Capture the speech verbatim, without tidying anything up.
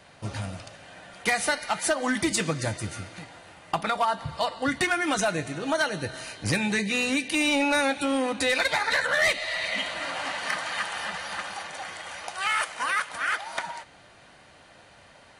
उठाना। कैसेट अक्सर उल्टी चिपक जाती थी अपने को, और उल्टी में भी मजा देती थी, तो मजा लेते। जिंदगी की न टूटे,